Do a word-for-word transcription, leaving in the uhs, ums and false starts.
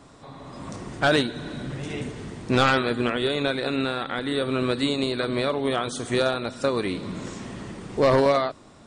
علي نعم ابن عيينة، لأن علي بن المديني لم يروي عن سفيان الثوري، وهو